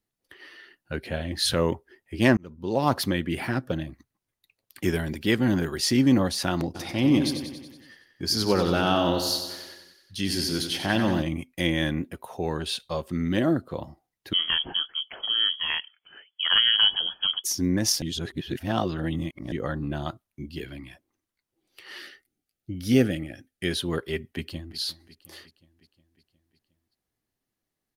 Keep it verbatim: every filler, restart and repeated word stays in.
Okay. So again, the blocks may be happening either in the giving or the receiving or simultaneously. This is what allows Jesus' channeling in a course of miracle to it's missing. You are not giving it. Giving it is where it begins.